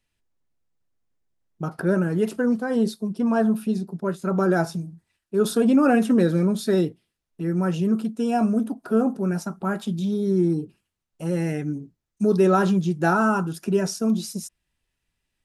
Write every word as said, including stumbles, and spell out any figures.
Bacana. Eu ia te perguntar isso, com que mais um físico pode trabalhar? Assim, eu sou ignorante mesmo, eu não sei. Eu imagino que tenha muito campo nessa parte de eh, modelagem de dados, criação de